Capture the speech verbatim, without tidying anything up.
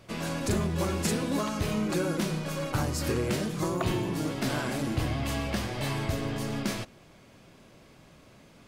Don't want to wander, I stay at home at night.